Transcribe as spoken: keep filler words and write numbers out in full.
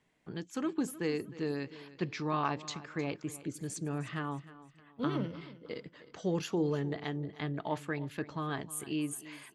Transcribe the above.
And it sort of was the the the drive to create this business know-how um, Mm. uh, portal and and and offering for clients is